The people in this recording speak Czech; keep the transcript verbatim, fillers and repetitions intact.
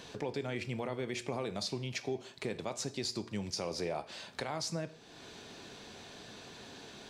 Teploty na jižní Moravě vyšplhaly na sluníčku ke dvaceti stupňům Celsia. Krásné